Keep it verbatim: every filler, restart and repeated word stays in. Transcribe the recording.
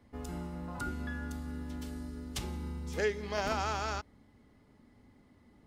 Take my